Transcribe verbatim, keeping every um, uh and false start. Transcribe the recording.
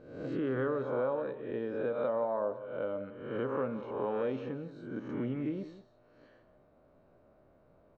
see here as well is that there are um, different relations between these.